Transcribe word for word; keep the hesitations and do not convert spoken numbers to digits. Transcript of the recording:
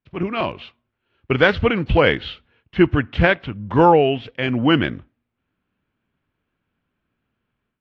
But who knows? But if that's put in place to protect girls and women,